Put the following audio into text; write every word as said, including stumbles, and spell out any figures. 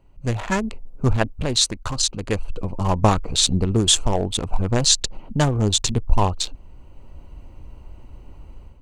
The hag, who had placed the costly gift of Arbarchus in the loose folds of her vest, now rose to depart.